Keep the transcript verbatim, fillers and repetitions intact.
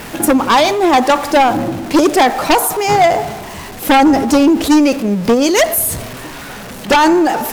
Zum einen Herr Doktor Peter Kosmiel von den Kliniken Belitz, dann